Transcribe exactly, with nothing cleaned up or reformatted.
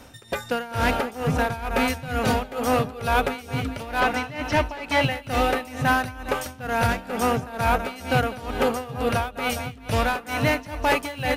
तोर आँख हो शराबी तोर होठ हो गुलाबी तोरा दिले छपाई गेले तोर निशानी तोर आँख हो शराबी तोर होठ हो गुलाबी तोरा दिले छपाई गेले